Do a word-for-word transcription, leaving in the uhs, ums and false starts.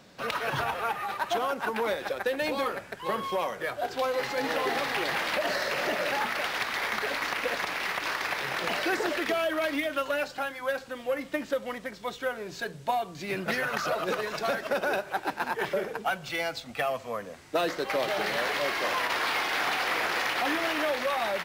John from where, John? They named Florida. him from Florida. Yeah. That's why it looks like John. This is the guy right here that last time you asked him what he thinks of when he thinks of Australia, he said bugs. He endeared himself to the entire country. I'm Jance from California. Nice to talk to you. Nice to talk. I really know Rod.